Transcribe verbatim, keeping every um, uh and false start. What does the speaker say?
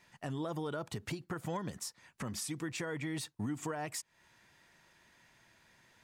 and level it up to peak performance. From superchargers, roof racks,